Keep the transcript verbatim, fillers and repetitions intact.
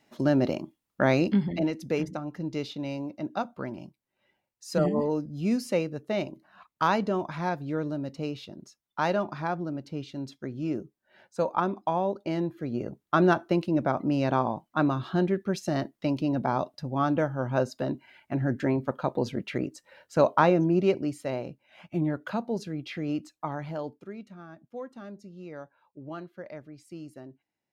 limiting, right? Mm-hmm. And it's based on conditioning and upbringing. So mm-hmm. you say the thing, I don't have your limitations. I don't have limitations for you. So I'm all in for you. I'm not thinking about me at all. I'm one hundred percent thinking about Tawanda, her husband, and her dream for couples retreats. So I immediately say, and your couples retreats are held three times, four times a year, one for every season.